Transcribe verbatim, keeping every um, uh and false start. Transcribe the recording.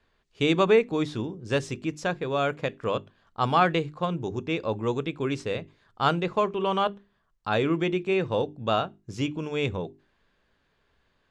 সেইবাবেই কৈছোঁ যে চিকিৎসা সেৱাৰ ক্ষেত্ৰত আমাৰ দেশখন বহুতেই অগ্ৰগতি কৰিছে আন দেশৰ তুলনাত আয়ুৰ্বেদিকেই হওঁক বা যিকোনোৱেই হওঁক